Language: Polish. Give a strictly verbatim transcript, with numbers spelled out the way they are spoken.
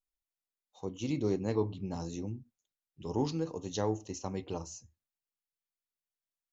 Chodzili do jednego gimnazjum, do różnych oddziałów tej samej klasy.